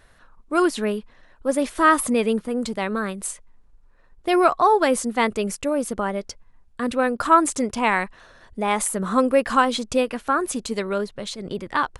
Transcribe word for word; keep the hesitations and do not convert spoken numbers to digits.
Rosary was a fascinating thing to their minds. They were always inventing stories about it, and were in constant terror lest some hungry cow should take a fancy to the rosebush and eat it up.